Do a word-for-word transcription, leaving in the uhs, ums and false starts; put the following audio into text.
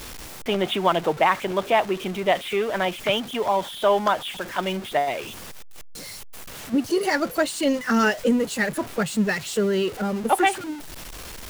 thing that you want to go back and look at, we can do that too. And I thank you all so much for coming today. We did have a question uh, in the chat, a couple questions actually. Um, the okay. first one,